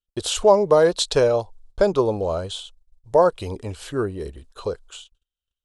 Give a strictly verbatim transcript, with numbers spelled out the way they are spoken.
It swung by its tail, pendulum-wise, barking infuriated clicks.